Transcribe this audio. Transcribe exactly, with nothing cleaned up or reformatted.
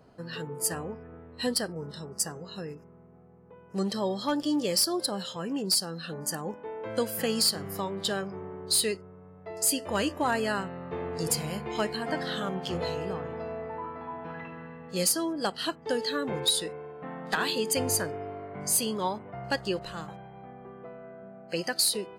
行走，向着門徒走去。門徒看見耶穌在海面上行走，都非常慌張，說：是鬼怪啊！而且害怕得喊叫起來。耶穌立刻對他們說：打起精神，是我，不要怕。彼得說：